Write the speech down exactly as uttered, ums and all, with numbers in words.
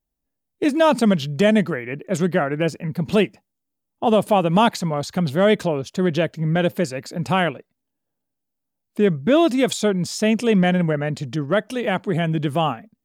is not so much denigrated as regarded as incomplete, although Father Maximus comes very close to rejecting metaphysics entirely. The ability of certain saintly men and women to directly apprehend the divine